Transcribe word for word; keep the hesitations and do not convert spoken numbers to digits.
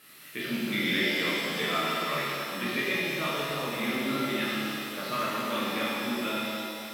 Es un privilegio llegar a tu país. Desde que he empezado esta opinión, una opinión, las armas no cambian juntas.